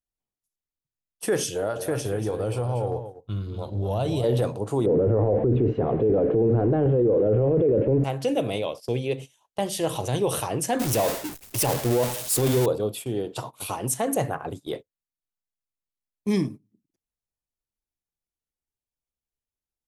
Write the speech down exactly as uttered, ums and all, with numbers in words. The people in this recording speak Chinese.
确实，确实有的时候，嗯，我也忍不住，有的时候会去想这个中餐，但是有的时候这个中餐真的没有，所以，但是好像又韩餐比较比较多，所以我就去找韩餐在哪里。嗯，